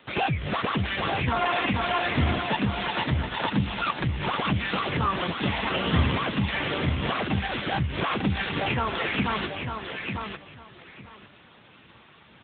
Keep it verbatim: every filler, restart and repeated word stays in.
Come, come, come, come.